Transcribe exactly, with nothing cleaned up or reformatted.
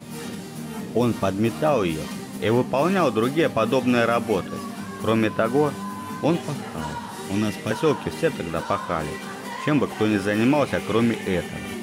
Он подметал ее и выполнял другие подобные работы. Кроме того, он пахал. У нас в поселке все тогда пахали, чем бы кто ни занимался, кроме этого.